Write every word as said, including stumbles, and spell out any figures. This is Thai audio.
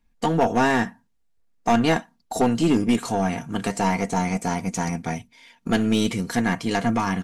ต้องบอกว่าตอนเนี้ยคนที่ถือบิตคอยอ่ะมันกระจายกระจายกระจายกระจายกันไปมันมีถึงขนาดที่รัฐบาล